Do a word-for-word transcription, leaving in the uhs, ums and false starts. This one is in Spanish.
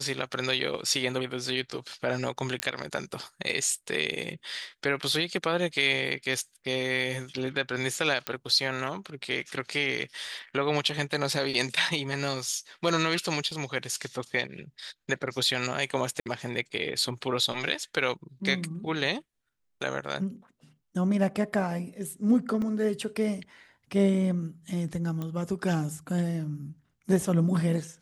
Sí, lo aprendo yo siguiendo videos de YouTube para no complicarme tanto. Este, pero pues oye, qué padre que, que, es- que le te aprendiste la percusión, ¿no? Porque creo que luego mucha gente no se avienta y menos, bueno, no he visto muchas mujeres que toquen de percusión, ¿no? Hay como esta imagen de que son puros hombres, pero qué, qué Mm, cool, ¿eh? La verdad. mm. No, mira que acá hay- es muy común, de hecho, que, que mm, eh, tengamos batucadas em, de solo mujeres.